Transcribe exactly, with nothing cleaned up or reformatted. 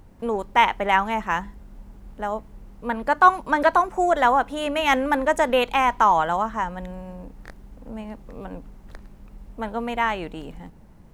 หนูแตะไปแล้วไงคะแล้วมันก็ต้องมันก็ต้องพูดแล้วอะพี่ไม่งั้นมันก็จะเดทแอร์ต่อแล้วอะค่ะมันไม่มันมันก็ไม่ได้อยู่ดีค่ะ